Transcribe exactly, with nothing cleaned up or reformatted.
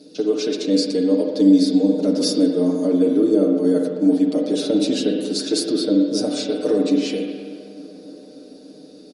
Naszego chrześcijańskiego optymizmu, radosnego alleluja, bo jak mówi papież Franciszek, z Chrystusem zawsze rodzi się.